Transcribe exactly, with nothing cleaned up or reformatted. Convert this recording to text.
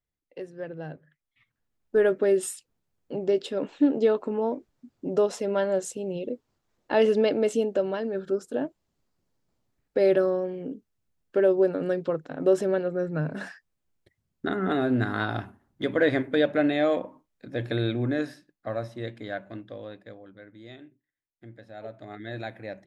es verdad. Pero pues, de hecho, llevo como dos semanas sin ir. A veces me, me siento mal, me frustra, pero, pero bueno, no importa. Dos semanas no es nada. No, no, nada. Yo, por ejemplo, ya planeo de que el lunes, ahora sí, de que ya con todo, de que volver bien, empezar a tomarme la creatina.